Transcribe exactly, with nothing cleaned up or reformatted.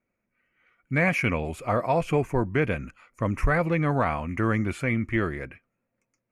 Nationals are also forbidden from traveling around during the same period.